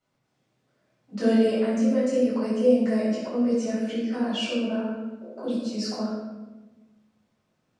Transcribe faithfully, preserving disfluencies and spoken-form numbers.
Dore andi mategeko agenga igikombe cy'Afurika ashobora gukurikizwa:.